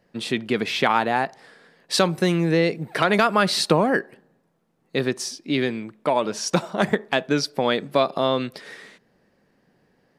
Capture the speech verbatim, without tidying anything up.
should give a shot at. Something that kind of got my start, if it's even called a start at this point. But um,